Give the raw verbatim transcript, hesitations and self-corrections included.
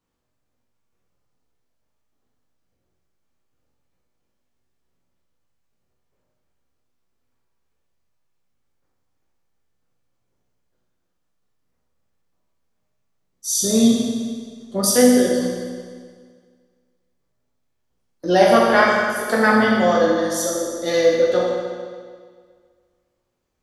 Sim, com certeza. Leva pra. Fica na memória, né? São- é, eu tô